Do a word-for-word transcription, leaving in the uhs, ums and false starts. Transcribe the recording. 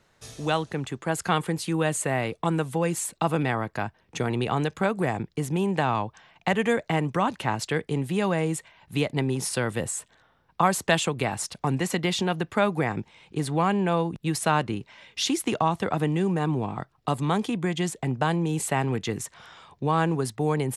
Welcome to Press Conference U S A on the Voice of America. Joining me on the program is Minh Dao, editor and broadcaster in V O A's Vietnamese service. Our special guest on this edition of the program is Oanh Ngo Usadi. She's the author of a new memoir, Of Monkey Bridges and Banh Mi Sandwiches. Oanh was born in